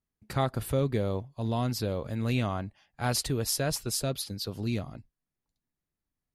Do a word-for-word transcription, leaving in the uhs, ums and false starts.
Cacafogo, Alonso, and Leon as to assess the substance of Leon.